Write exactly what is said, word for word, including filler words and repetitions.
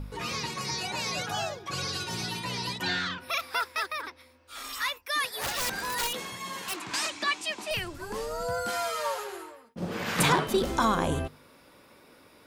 I've got you, Catboy! And I've got you too! Ooh. Tap the eye.